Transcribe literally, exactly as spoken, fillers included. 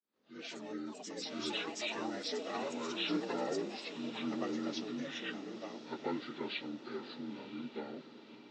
A qualificação é fundamental. A qualificação é fundamental.